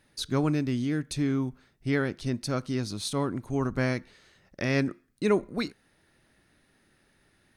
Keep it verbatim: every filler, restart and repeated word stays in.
going into year two here at Kentucky as a starting quarterback. And, you know, we